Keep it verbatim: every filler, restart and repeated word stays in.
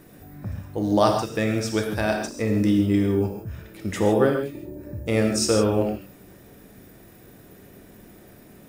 lots of things with that in the new control rig. And so